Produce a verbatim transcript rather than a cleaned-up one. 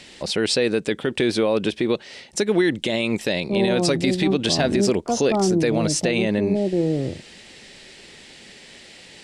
I'll sort of say that the cryptozoologist people, it's like a weird gang thing. You know, it's like these people just have these little cliques that they want to stay in and